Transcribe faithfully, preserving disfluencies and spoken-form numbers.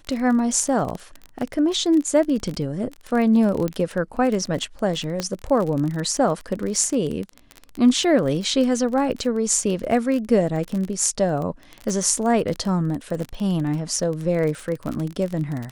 to her myself. I commissioned Zebby to do it, for I knew it would give her quite as much pleasure as the poor woman herself could receive, and surely she has a right to receive every good I can bestow as a slight atonement for the pain I have so very frequently given her.